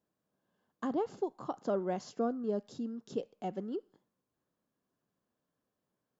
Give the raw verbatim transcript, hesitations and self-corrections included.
are there food courts or restaurant near Kim Keat Avenue